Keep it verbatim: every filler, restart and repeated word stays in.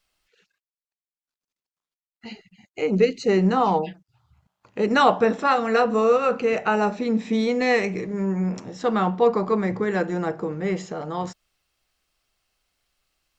E invece no. Eh, no, per fare un lavoro che alla fin fine, mm, insomma, è un poco come quella di una commessa, no?